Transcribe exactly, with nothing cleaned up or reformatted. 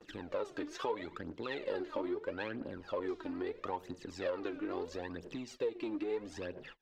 Fantastic. How you can play and how you can earn and how you can make profits as the underground, the N F T staking games that